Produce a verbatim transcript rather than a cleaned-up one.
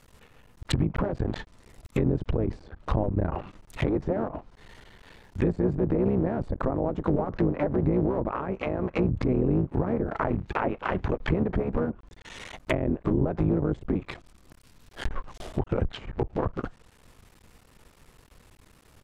to be present in this place called now. Hey, it's Arrow. This is the Daily Mess, a chronological walk through an everyday world. I am a daily writer. I, I, I put pen to paper and let the universe speak. What a chore.